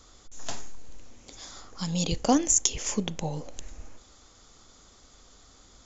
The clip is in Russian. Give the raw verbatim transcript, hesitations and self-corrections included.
американский футбол